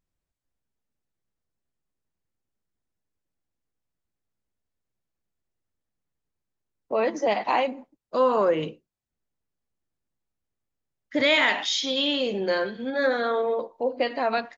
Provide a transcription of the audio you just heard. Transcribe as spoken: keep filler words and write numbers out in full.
Pois é. Aí, oi. Creatina? Não, porque tava